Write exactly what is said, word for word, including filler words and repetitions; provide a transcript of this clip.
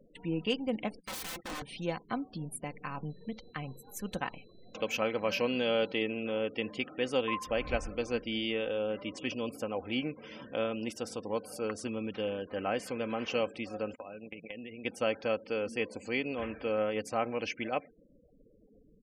Spiel gegen den F C vier am Dienstagabend mit eins zu drei. Ich glaube, Schalke war schon äh, den, äh, den Tick besser oder die zwei Klassen besser, die, äh, die zwischen uns dann auch liegen. Ähm, nichtsdestotrotz äh, sind wir mit der, der Leistung der Mannschaft, die sie dann vor allem gegen Ende hingezeigt hat, äh, sehr zufrieden. Und äh, jetzt sagen wir das Spiel ab.